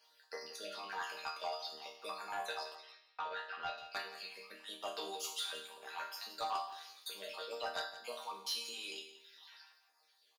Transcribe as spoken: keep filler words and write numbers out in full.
เป็นเพื่อนเข้ามานะครับพอเพื่อนเข้ามาจะเอาไว้สำหรับมันมันมีประตูฉุกเฉินอยู่นะครับซึ่งก็ส่วนใหญ่เขาเรียกว่าแบบพวกคนที่